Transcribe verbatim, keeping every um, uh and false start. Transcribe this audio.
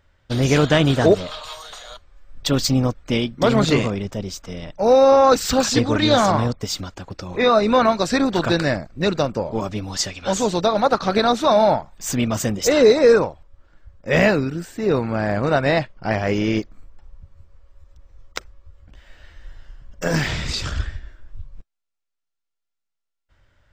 メゲロだいにだんで、調子に乗ってゲーム動画を入れたりして、おー、久しぶりやん。迷ってしまったことを。いや、今なんかセリフ取ってんねん。ネルタンと。お詫び申し上げます。あ、そうそう。だからまたかけ直すわ、うん。すみませんでした。ええ、ええよ。ええ、うるせえよ、お前。ほらね。はいはい。よいしょ。